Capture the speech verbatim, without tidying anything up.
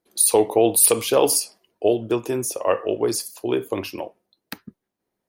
So-called subshells, all built-ins are always fully functional.